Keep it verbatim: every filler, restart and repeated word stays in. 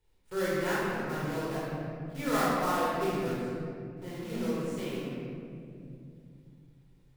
For example, I know that here are five papers, and you know the same.